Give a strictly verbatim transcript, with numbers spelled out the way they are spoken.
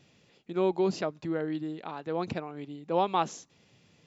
you know go siam diu everyday ah that one cannot already that one must